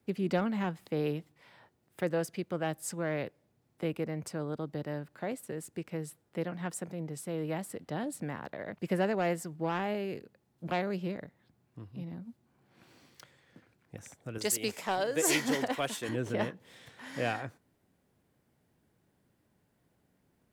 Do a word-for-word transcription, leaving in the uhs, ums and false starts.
if you don't have faith, for those people, that's where it, they get into a little bit of crisis because they don't have something to say, yes, it does matter. Because otherwise, why why are we here? Mm-hmm. You know? Yes, that is Just the, because? the age-old question, isn't yeah. it? Yeah.